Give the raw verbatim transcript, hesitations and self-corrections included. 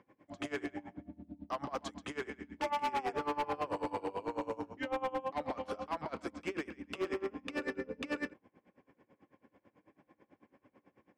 Get it. I'm about to get it. Get it up. I'm about to, I'm about to get it. Get it. Get it. Get it.